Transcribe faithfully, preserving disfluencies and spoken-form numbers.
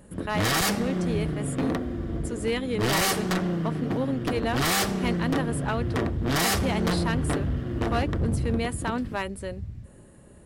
drei null T F S I, zur Serienreise, Offen-Ohren-Killer, kein anderes Auto, hat hier eine Chance, folgt uns für mehr Soundwahnsinn.